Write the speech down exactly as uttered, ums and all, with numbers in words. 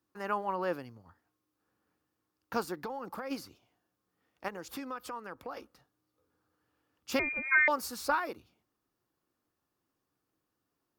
and they don't want to live anymore. Because they're going crazy. And there's too much on their plate. Change in society.